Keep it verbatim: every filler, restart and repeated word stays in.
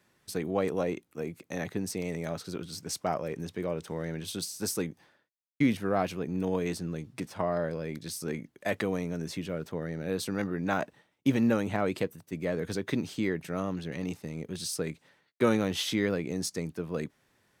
It's like white light, like, and I couldn't see anything else because it was just the spotlight in this big auditorium, and just just this like huge barrage of like noise and like guitar, like just like echoing on this huge auditorium. And I just remember not even knowing how he kept it together because I couldn't hear drums or anything. It was just like going on sheer like instinct of like